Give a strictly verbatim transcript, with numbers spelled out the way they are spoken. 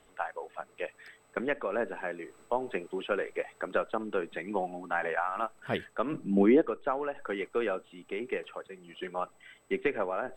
大部分嘅。咁一個咧就係聯邦政府出嚟嘅，咁就針對整個澳大利亞啦。係。咁每一個州咧，佢亦都有自己嘅財政預算案，亦即係話咧，